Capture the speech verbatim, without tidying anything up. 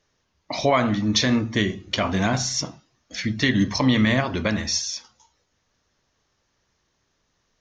Juan Vicente Cárdenas fut élu premier maire de Banés.